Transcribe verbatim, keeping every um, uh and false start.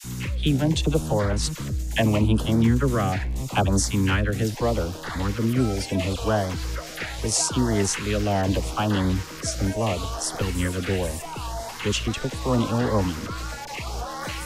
He went to the forest, and when he came near the rock, having seen neither his brother nor the mules in his way, was seriously alarmed at finding some blood spilled near the door, which he took for an ill omen.